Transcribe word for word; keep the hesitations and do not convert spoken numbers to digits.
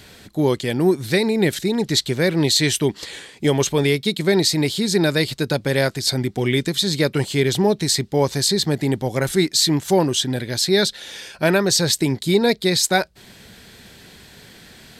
Ωκεανού δεν είναι ευθύνη της κυβέρνησής του. Η ομοσπονδιακή κυβέρνηση συνεχίζει να δέχεται τα περαία της αντιπολίτευσης για τον χειρισμό της υπόθεσης με την υπογραφή συμφώνου συνεργασίας ανάμεσα στην Κίνα και στα